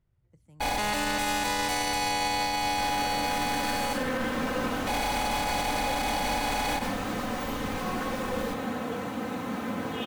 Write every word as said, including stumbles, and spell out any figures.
the thing.